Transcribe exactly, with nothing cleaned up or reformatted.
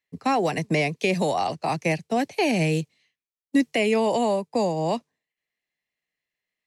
kauan, että meidän keho alkaa kertoa, että hei, nyt ei ole ok.